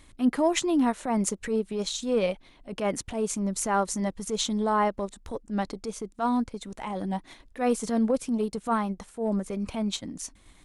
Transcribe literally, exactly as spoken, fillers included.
In cautioning her friends the previous year against placing themselves in a position liable to put them at a disadvantage with Eleanor, Grace had unwittingly divined the former's intentions.